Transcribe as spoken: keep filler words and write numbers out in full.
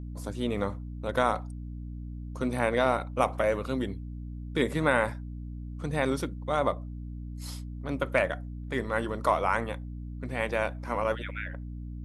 สักที่หนึ่งเนาะแล้วก็คุณแทนก็หลับไปบนเครื่องบินตื่นขึ้นมาคุณแทนรู้สึกว่าแบบมันแปลกๆอ่ะตื่นมาอยู่บนเกาะล้างเนี่ยคุณแทนจะทำอะไรไม่ได้มากอะ